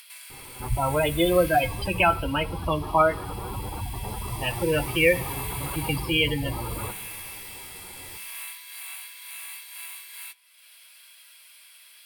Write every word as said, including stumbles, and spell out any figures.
Uh, what I did was I took out the microphone part and I put it up here. You can see it in the